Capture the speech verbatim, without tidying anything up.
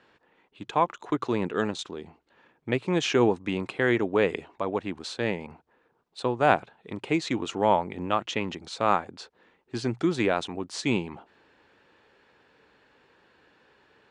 He talked quickly and earnestly, making a show of being carried away by what he was saying, so that, in case he was wrong in not changing sides, his enthusiasm would seem